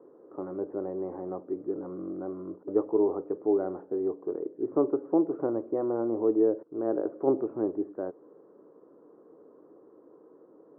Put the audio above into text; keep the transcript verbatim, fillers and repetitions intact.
hanem ötvenegy néhány napig nem, nem gyakorolhatja polgármesteri jogköreit. Viszont ez fontos lenne kiemelni, hogy mert ez fontos nagyon tisztelt.